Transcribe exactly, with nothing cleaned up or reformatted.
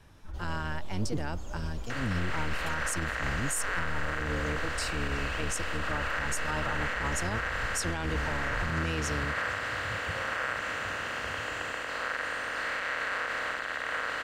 Uh, ended up uh, getting in on Fox and Friends. Uh, we were able to basically broadcast live on the plaza, surrounded by amazing